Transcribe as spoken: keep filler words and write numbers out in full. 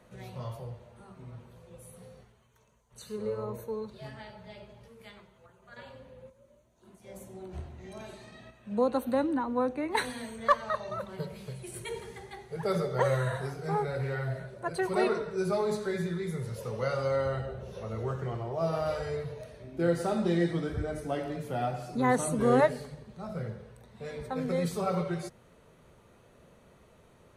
It's awful. Oh, mm. It's really so, awful. Yeah, I have like two kind of pork pie. It's just one work. Both of them not working? Uh, no, my face. It doesn't matter. There's internet here. But whatever, there's always crazy reasons. It's the weather, or they're working on a line. There are some days where the internet's lightly fast. Yes, some good. Days, nothing. And, and, but you still have a good...